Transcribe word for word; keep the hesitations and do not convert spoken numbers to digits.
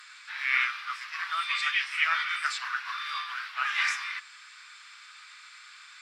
Eh, lo que tiene que ver con San Esteban, diga su recorrido por el país.